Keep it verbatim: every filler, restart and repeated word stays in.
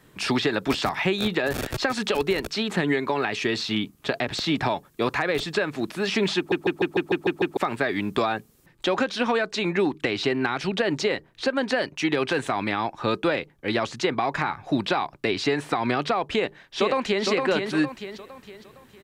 出现了不少黑衣人，像是酒店基层员工来学习。这 App 系统由台北市政府资讯室放在云端。酒客之后要进入，得先拿出证件、身份证、居留证扫描核对，而要是健保卡、护照，得先扫描照片，手动填写个资。